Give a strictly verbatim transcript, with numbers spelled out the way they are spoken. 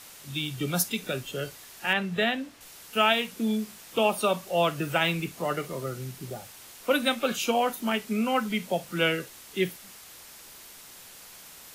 the domestic culture and then try to toss up or design the product according to that. For example, shorts might not be popular if